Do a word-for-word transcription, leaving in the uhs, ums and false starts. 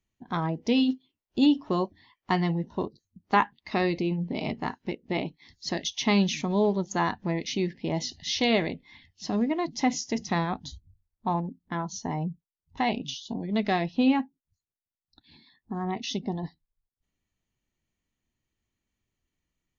I D equal, and then we put that code in there, that bit there. So it's changed from all of that where it's U P S sharing. So we're going to test it out on our same page. So we're going to go here, and I'm actually going to